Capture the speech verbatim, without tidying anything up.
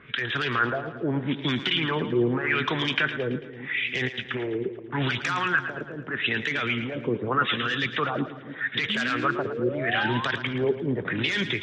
prensa me manda un, un trino de un medio de comunicación en el que publicaban la carta del presidente Gaviria al Consejo Nacional Electoral declarando al Partido Liberal un partido independiente.